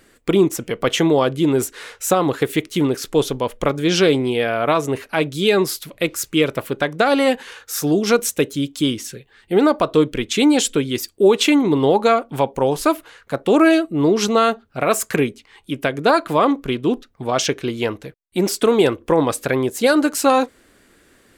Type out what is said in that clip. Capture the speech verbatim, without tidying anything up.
В принципе, почему один из самых эффективных способов продвижения разных агентств, экспертов и так далее служат статьи-кейсы. Именно по той причине, что есть очень много вопросов, которые нужно раскрыть, и тогда к вам придут ваши клиенты. Инструмент промо-страниц Яндекса